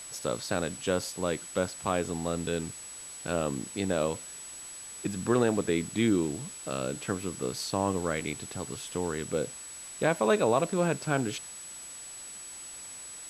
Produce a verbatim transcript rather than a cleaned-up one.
stuff sounded just like Best Pies in London. Um, you know, it's brilliant what they do uh, in terms of the songwriting to tell the story. But yeah, I felt like a lot of people had time to sh